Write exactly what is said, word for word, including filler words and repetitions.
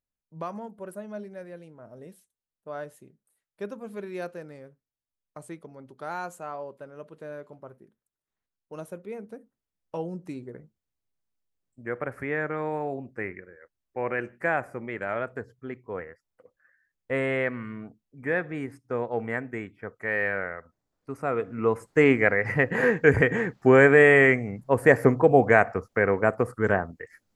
Vamos por esa misma línea de animales. Te voy a decir, ¿qué tú preferirías tener, así como en tu casa o tener la oportunidad de compartir? ¿Una serpiente o un tigre? Yo prefiero un tigre. Por el caso, mira, ahora te explico esto. Em, yo he visto o me han dicho que, tú sabes, los tigres pueden, o sea, son como gatos, pero gatos grandes.